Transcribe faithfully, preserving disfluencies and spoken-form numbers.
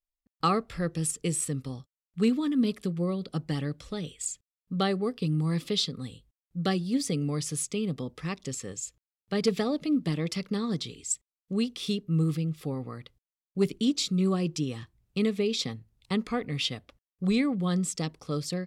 Our purpose is simple. We want to make the world a better place by working more efficiently, by using more sustainable practices, by developing better technologies. We keep moving forward. With each new idea, innovation, and partnership, we're one step closer